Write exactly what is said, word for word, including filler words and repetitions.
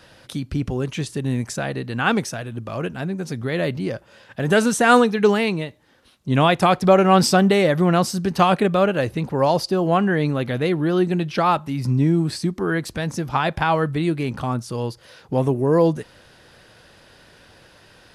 keep people interested and excited. And I'm excited about it. And I think that's a great idea. And it doesn't sound like they're delaying it. You know, I talked about it on Sunday. Everyone else has been talking about it. I think we're all still wondering, like, are they really going to drop these new super expensive, high-powered video game consoles while the world